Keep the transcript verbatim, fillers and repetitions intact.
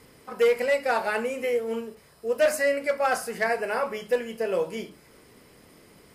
आप देख लें कागानी दे उन उधर से इनके पास तो शायद ना बीतल बीतल होगी,